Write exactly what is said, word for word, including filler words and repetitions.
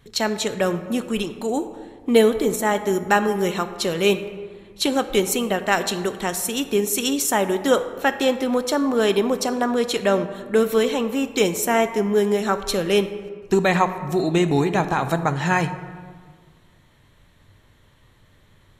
một trăm triệu đồng như quy định cũ nếu tuyển sai từ ba mươi người học trở lên. Trường hợp tuyển sinh đào tạo trình độ thạc sĩ, tiến sĩ sai đối tượng, phạt tiền từ một trăm mười đến một trăm năm mươi triệu đồng đối với hành vi tuyển sai từ mười người học trở lên. Từ bài học vụ bê bối đào tạo văn bằng hai,